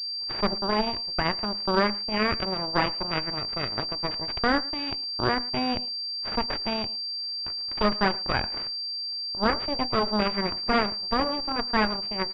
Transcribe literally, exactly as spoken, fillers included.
Probably rifle force here, and the rifle measurement here. Like if this is four feet, four feet, six feet, feels like growth. Once you get those measurements done, then you can apply them to your